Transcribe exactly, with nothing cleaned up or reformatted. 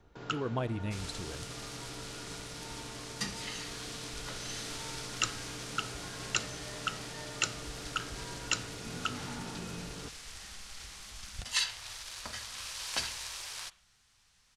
There were mighty names to it.